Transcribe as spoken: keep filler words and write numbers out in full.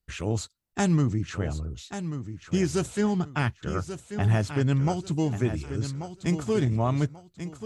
commercials and movie trailers. And movie trailers. He is a film actor and has been in multiple videos, including one with